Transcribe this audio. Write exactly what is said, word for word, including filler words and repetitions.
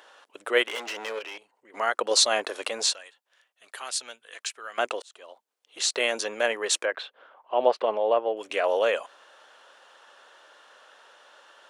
With great ingenuity, remarkable scientific insight, and consummate experimental skill, he stands in many respects almost on a level with Galileo.